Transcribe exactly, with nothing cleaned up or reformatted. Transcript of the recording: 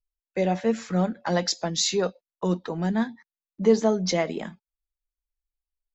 per a fer front a l'expansió otomana des d'Algèria.